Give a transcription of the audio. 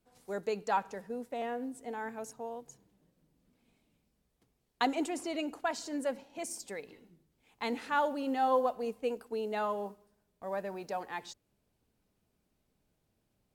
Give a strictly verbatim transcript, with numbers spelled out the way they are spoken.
We're big Doctor Who fans in our household. I'm interested in questions of history and how we know what we think we know or whether we don't actually.